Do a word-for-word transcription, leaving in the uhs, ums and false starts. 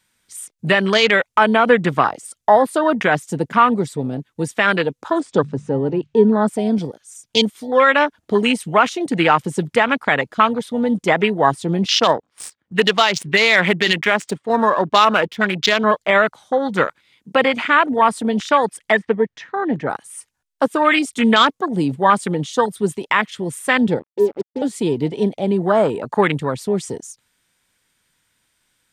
Then later, another device, also addressed to the Congresswoman, was found at a postal facility in Los Angeles. In Florida, police rushing to the office of Democratic Congresswoman Debbie Wasserman Schultz. The device there had been addressed to former Obama Attorney General Eric Holder, but it had Wasserman Schultz as the return address. Authorities do not believe Wasserman Schultz was the actual sender or associated in any way, according to our sources.